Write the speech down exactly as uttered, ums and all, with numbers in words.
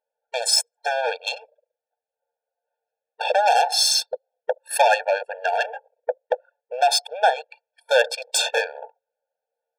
is thirty plus five over nine must make thirty-two.